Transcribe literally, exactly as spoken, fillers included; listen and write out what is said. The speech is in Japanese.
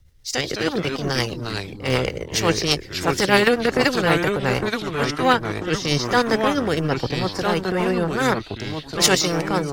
したいんだけどもできない。えー、昇進させられるんだけどもなりたくない。もしくは、昇進したんだけれども今とても辛いというような、昇進に関